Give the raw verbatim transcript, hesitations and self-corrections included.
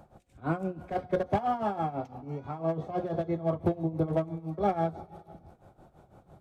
Angkat ke depan, dihalau saja tadi nomor punggung delapan belas.